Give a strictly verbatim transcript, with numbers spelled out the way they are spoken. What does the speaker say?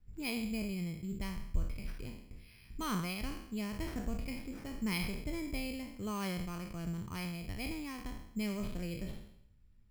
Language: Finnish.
ja mitä podcastia. Mä oon Veera ja tässä podcastissa mä esittelen teille laajan valikoiman aiheita Venäjältä, Neuvostoliitosta